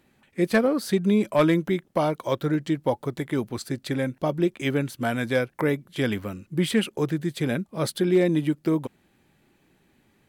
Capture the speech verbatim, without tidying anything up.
এছাড়াও Sydney Olympic park অথরিটির পক্ষ থেকে উপস্থিত ছিলেন পাবলিক ইভেন্টস ম্যানেজার ক্রেগ জেলিভান। বিশেষ অতিথি ছিলেন অস্ট্রেলিয়ায় নিযুক্ত